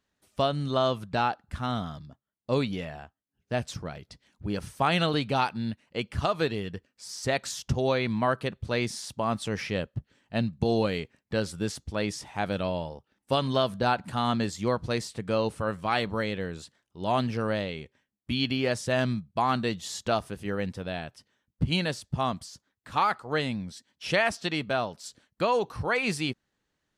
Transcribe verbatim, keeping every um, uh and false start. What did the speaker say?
fun love dot com. Oh yeah, that's right. We have finally gotten a coveted sex toy marketplace sponsorship. And boy, does this place have it all. fun love dot com is your place to go for vibrators, lingerie, B D S M bondage stuff if you're into that, penis pumps, cock rings, chastity belts. Go crazy.